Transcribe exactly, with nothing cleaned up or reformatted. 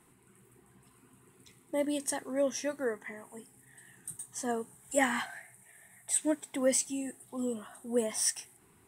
Maybe it's that real sugar, apparently. So, yeah. Just wanted to whisk you, ugh, whisk.